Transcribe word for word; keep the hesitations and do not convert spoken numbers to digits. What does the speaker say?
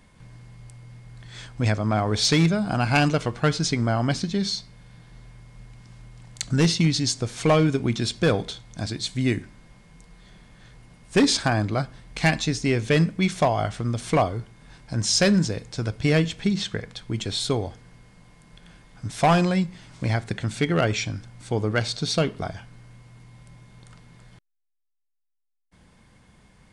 We have a mail receiver and a handler for processing mail messages. And this uses the flow that we just built as its view. This handler catches the event we fire from the flow and sends it to the P H P script we just saw. And finally, we have the configuration for the REST to SOAP layer.